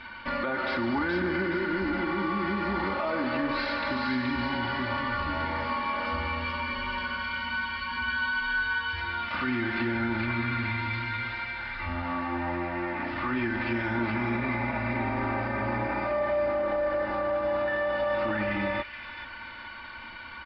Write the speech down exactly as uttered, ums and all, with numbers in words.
back to where I used to be. Free again, free again, free.